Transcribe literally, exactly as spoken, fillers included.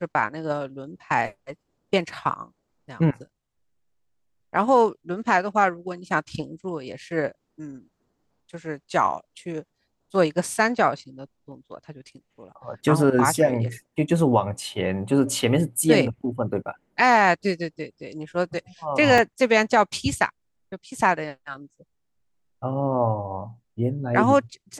把那个轮排变长这样子。嗯、然后轮排的话，如果你想停住，也是嗯，就是脚去做一个三角形的动作，它就停住了。哦、就是像就就是往前，就是前面是尖的部分， 对, 对吧？哎，对对对对，你说对，哦、这个这边叫披萨，就披萨的样子。哦，原来。然后